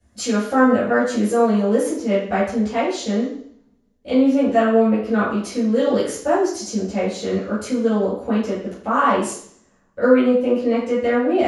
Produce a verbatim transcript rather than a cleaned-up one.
to affirm that virtue is only elicited by temptation, and you think that a woman cannot be too little exposed to temptation or too little acquainted with vice or anything connected therewith.